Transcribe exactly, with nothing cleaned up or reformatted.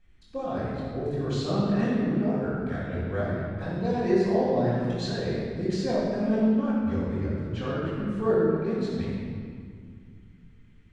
But both your son and your daughter, Captain Gregg, and that is all I have to say, except that I am not guilty of the charge preferred against me.